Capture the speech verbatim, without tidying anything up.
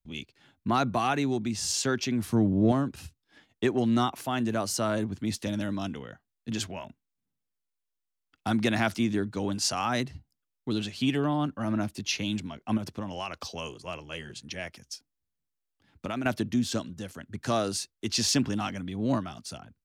week. My body will be searching for warmth. It will not find it outside with me standing there in my underwear. It just won't. I'm going to have to either go inside where there's a heater on, or I'm going to have to change my, I'm going to have to put on a lot of clothes, a lot of layers and jackets. But I'm going to have to do something different because it's just simply not going to be warm outside.